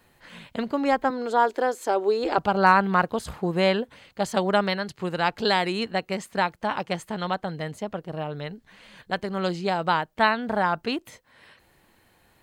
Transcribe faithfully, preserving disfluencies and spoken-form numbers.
Hem convidat amb nosaltres avui a parlar en Marcos Judel, que segurament ens podrà aclarir de què es tracta aquesta nova tendència, perquè realment la tecnologia va tan ràpid